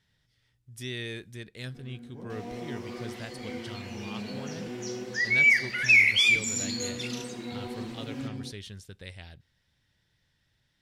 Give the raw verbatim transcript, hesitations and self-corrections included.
did did Anthony Cooper appear because that's what John Locke wanted, and that's what kind of the feel that I get uh, from other conversations that they had.